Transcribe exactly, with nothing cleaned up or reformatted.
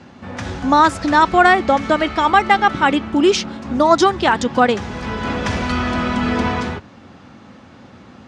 Mask না পরায় দমদমের কামারডাঙ্গা ফাঁড়ির পুলিশ নজনকে আটক করে।